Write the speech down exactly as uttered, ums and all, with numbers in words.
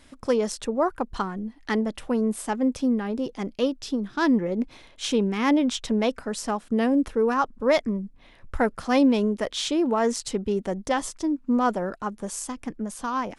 nucleus to work upon, and between seventeen ninety and eighteen hundred she managed to make herself known throughout Britain, proclaiming that she was to be the destined mother of the second Messiah.